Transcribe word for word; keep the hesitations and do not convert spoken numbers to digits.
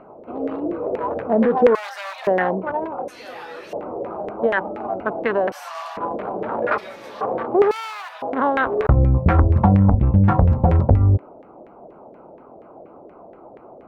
And the door is open. Yeah, let's do this.